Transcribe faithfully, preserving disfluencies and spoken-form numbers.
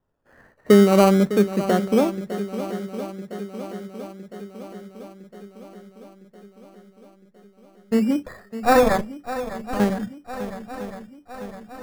Suyun aranması sıcaklığı Hı hı. Aynen. Aynen. Aynen. Aynen. Aynen.